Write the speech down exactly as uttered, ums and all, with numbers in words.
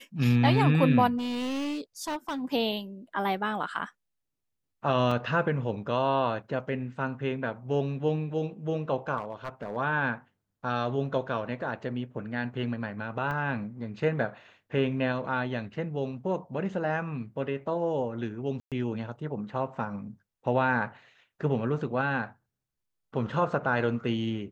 อืแล้วอย่างคุณบอลม นี้ชอบฟังเพลงอะไรบ้างเหรอคะเอ่อถ้าเป็นผมก็จะเป็นฟังเพลงแบบวงวงวงวงเก่าๆอะครับแต่ว่าอ่าวงเก่าๆเนี่ยก็อาจจะมีผลงานเพลงใหม่ๆมาบ้างอย่างเช่นแบบเพลงแนวอ่าอย่างเช่นวงพวก Body Slam Potato หรือวงซิลเนี่ยครับที่ผมชอบฟังเพราะว่าคือผมรู้สึกว่าผมชอบสไตล์ดนตรี